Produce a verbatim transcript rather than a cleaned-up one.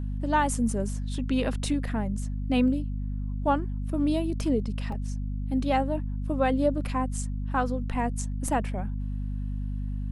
The licenses should be of two kinds, namely, one for mere utility cats, and the other for valuable cats, household pets, et cetera.